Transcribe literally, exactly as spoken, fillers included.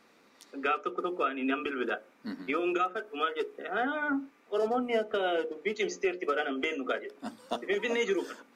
gaaf tokko tokko ani nan bilbila yoon gaafadhu maal jette ah oromoonni akka dubbii cimsteerti baran hin beeknu kaa jedhe finfinnee jiru